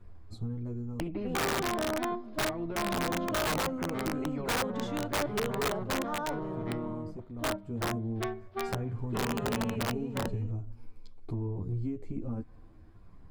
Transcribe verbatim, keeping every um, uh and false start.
सोने लगेगा। क्लाउड जो है वो साइड हो जाएगा, तो ये थी आज